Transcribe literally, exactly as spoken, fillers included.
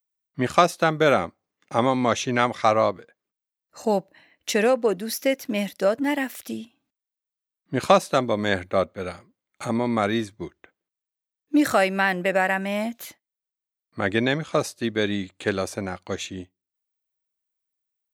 میخواستم برم اما ماشینم خرابه. خب چرا با دوستت مهرداد نرفتی؟ میخواستم با مهرداد برم اما مریض بود. میخوای من ببرمت؟ مگه نمیخواستی بری کلاس نقاشی؟